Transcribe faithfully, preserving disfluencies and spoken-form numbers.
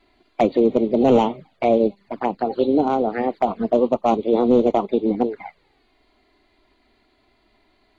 ไอ้คือเป็นกันนั่นแหละไอ้สภาพท้องถิ่นเนาะหรอฮะสอบมาแต่อุปกรณ์ที่เขามีในท้องถิ่นมัน